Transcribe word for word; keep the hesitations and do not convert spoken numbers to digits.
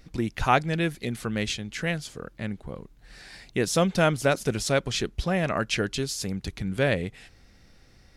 cognitive information transfer, end quote. Yet sometimes that's the discipleship plan our churches seem to convey.